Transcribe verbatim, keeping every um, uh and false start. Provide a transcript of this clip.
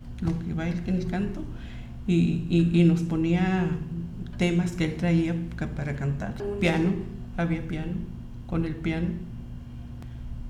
lo que va en el canto, y, y, y nos ponía temas que él traía para cantar. Piano, había piano, con el piano.